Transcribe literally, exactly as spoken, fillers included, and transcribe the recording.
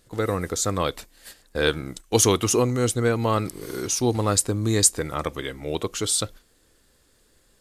kun Veronika sanoit, osoitus on myös nimenomaan suomalaisten miesten arvojen muutoksessa.